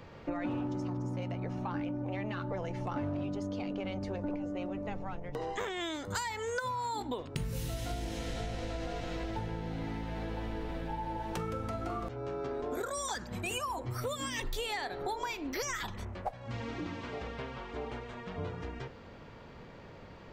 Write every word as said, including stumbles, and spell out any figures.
You are, you just have to say that you're fine when you're not really fine, but you just can't get into it because they would never understand. I'm noob! Rod, you hacker! Oh my god!